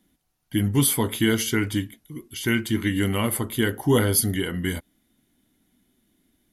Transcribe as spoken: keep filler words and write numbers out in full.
Den Busverkehr stellt die, stellt die Regionalverkehr Kurhessen GmbH.